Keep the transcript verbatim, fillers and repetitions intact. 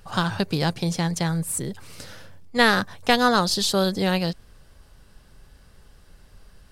话，会比较偏向这样子。那刚刚老师说的另外一个